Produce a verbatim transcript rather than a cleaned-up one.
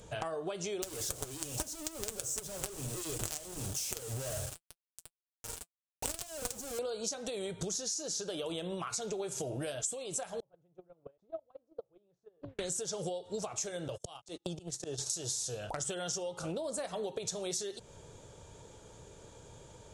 而 Y G 娱乐也是回应，这是因为人的私生活领域难以确认。Y G 娱乐一向对于不是事实的谣言马上就会否认，所以在韩国饭圈就认为，只要 Y G 的回应是艺人私生活无法确认的话，这一定是事实。而虽然说康东文在韩国被称为是